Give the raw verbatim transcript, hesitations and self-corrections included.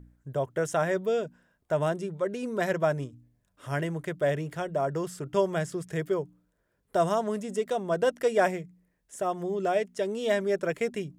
Doctor Sahib, तव्हां जी वॾी महिरबानी। हाणे मूंखे पहिरीं खां ॾाढो सुठो महसूसु थिए पियो। तव्हां मुंहिंजी जेका मदद कई आहे, सा मूं लाइ चङी अहमियत रखे थी।